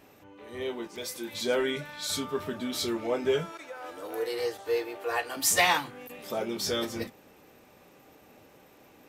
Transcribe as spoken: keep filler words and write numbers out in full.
We're here with Mister Jerry, super producer Wonder. You know what it is, baby. Platinum Sound. Platinum Sounds in